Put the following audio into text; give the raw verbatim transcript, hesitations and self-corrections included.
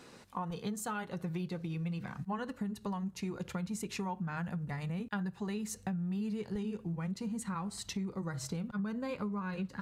on the inside of the V W minivan. One of the prints belonged to a twenty-six-year-old man of Guinea, and the police immediately went to his house to arrest him. And when they arrived